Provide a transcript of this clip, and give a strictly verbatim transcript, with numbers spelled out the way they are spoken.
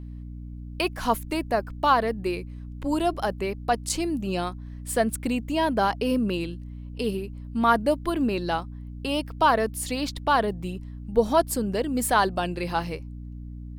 ਇੱਕ ਹਫ਼ਤੇ ਤੱਕ ਭਾਰਤ ਦੇ ਪੂਰਬ ਅਤੇ ਪੱਛਮ ਦੀਆਂ ਸੰਸਕ੍ਰਿਤੀਆਂ ਦਾ ਇਹ ਮੇਲ, ਇਹ ਮਾਧਵਪੁਰ ਮੇਲਾ, ਏਕ ਭਾਰਤ ਸ਼੍ਰੇਸ਼ਠ ਭਾਰਤ ਦੀ ਬਹੁਤ ਸੁੰਦਰ ਮਿਸਾਲ ਬਣ ਰਿਹਾ ਹੈ।